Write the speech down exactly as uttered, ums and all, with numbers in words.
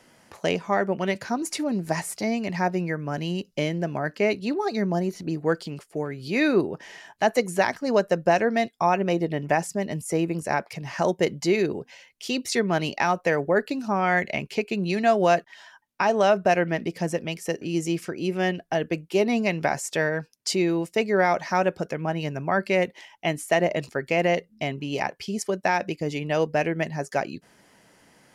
play hard. But when it comes to investing and having your money in the market, you want your money to be working for you. That's exactly what the Betterment automated investment and savings app can help it do. Keeps your money out there working hard and kicking you know what. I love Betterment because it makes it easy for even a beginning investor to figure out how to put their money in the market and set it and forget it and be at peace with that, because you know Betterment has got you